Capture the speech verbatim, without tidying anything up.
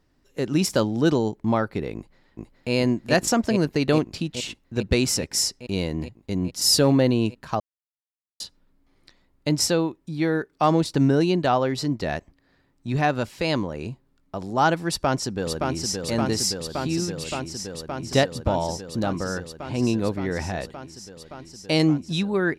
at least a little marketing. And that's something that they don't teach the basics in in so many colleges. And so you're almost a million dollars in debt. You have a family, a lot of responsibilities, responsibilities and this huge responsibilities, debt ball number hanging over your head. And you were